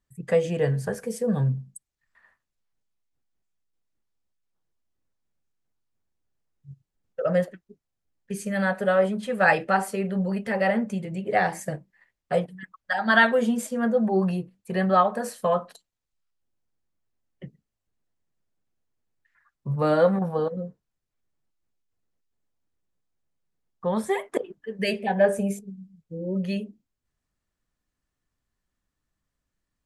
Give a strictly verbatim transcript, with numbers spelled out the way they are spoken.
Fica girando, só esqueci o nome. Pelo menos piscina natural a gente vai. Passeio do bug tá garantido, de graça. A gente vai dar Maragogi em cima do bug, tirando altas fotos. Vamos, vamos. Com certeza. Deitada assim em cima do bug.